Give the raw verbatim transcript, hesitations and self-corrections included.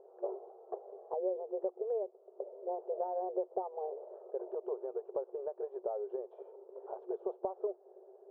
Aí a gente fica com medo, né? Pisar desse tamanho. Pelo que eu tô vendo aqui, parece inacreditável, gente. As pessoas passam